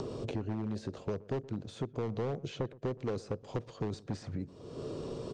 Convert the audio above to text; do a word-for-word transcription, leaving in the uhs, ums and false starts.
qui réunit ces trois peuples. Cependant, chaque peuple a sa propre spécificité.